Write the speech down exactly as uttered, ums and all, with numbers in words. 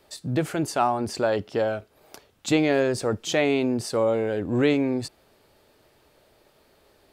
Different sounds like uh, jingles or chains or rings.